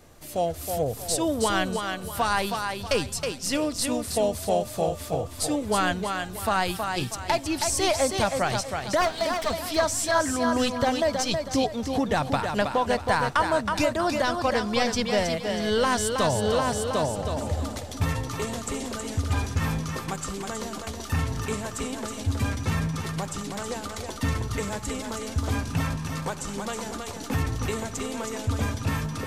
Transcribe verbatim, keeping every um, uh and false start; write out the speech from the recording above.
four four two one five eight zero two four four four four two one five eight. Edifse Enterprise da leka fiasa lulu itanaji to nkudaba na pogata ama gedo danko de miaji be last last Mati maya, mati maya, mati maya,